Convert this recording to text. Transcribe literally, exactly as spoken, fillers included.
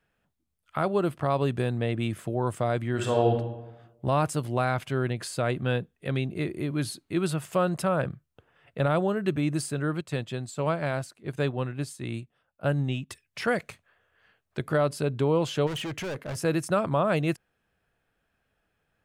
I would have probably been maybe four or five years old. Lots of laughter and excitement. I mean, it, it was it was a fun time. And I wanted to be the center of attention, so I asked if they wanted to see a neat trick. The crowd said, "Doyle, show us your trick." I said, "It's not mine. It's